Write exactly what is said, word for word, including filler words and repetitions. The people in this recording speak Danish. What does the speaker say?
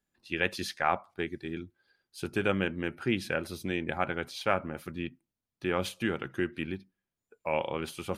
de er rigtig skarpe begge dele. Så det der med, med pris er altså sådan en, jeg har det rigtig svært med, fordi det er også dyrt at købe billigt. Og, og hvis du så